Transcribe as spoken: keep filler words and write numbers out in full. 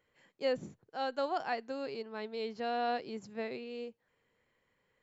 yes uh the work I do in my major is very